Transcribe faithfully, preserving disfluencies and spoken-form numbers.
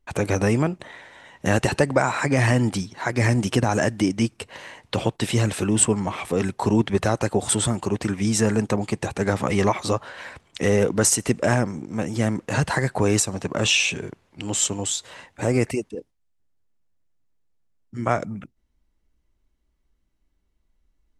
هتحتاجها دايما. هتحتاج بقى حاجة هاندي، حاجة هاندي كده على قد ايديك، تحط فيها الفلوس والمحف... الكروت بتاعتك، وخصوصا كروت الفيزا اللي انت ممكن تحتاجها في اي لحظة. آه، بس تبقى م- يعني هات حاجة كويسة، ما تبقاش نص نص. حاجة تقدر.